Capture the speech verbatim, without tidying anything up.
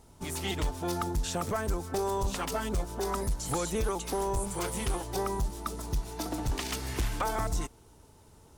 Whiskey no po, champagne no po, champagne no po, vodka no po, vodka no po. Party.